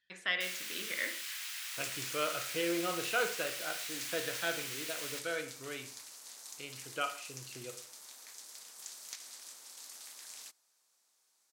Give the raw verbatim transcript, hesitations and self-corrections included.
Excited to be here. Thank you for appearing on the show today. It's an absolute pleasure having you. That was a very brief introduction to your